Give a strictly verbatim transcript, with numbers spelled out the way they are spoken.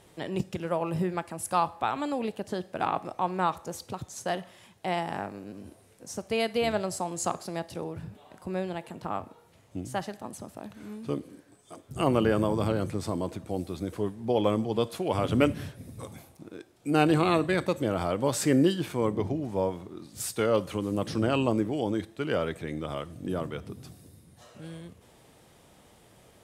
nyckelroll hur man kan skapa men, olika typer av, av mötesplatser. Eh, så att det, det är väl en sån sak som jag tror kommunerna kan ta mm. särskilt ansvar för. Mm. Så, Anna-Lena, och det här är egentligen samma till Pontus, ni får bolla den båda två här. Men när ni har arbetat med det här, vad ser ni för behov av stöd från den nationella nivån ytterligare kring det här i arbetet? Mm.